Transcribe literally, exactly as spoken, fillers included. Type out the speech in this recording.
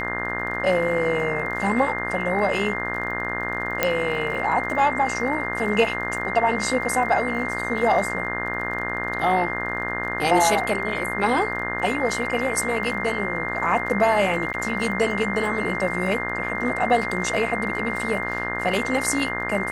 آه فاهمه. فاللي هو ايه آه قعدت بقى اربع شهور فنجحت. وطبعا دي شركه صعبه قوي ان انت تدخليها اصلا. اه يعني ف... شركة ليها اسمها. ايوه شركه ليها اسمها جدا. وقعدت بقى يعني كتير جدا جدا اعمل انترفيوهات لحد ما اتقبلت، ومش اي حد بيتقبل فيها. فلقيت نفسي كان